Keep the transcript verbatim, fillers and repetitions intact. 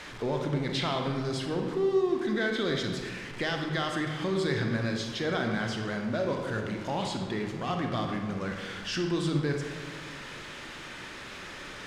Welcoming a child into this world, woo, congratulations. Gavin Gottfried, Jose Jimenez, Jedi Mazaran, Metal Kirby, Awesome Dave, Robbie Bobby Miller, Shrubbles and Bits,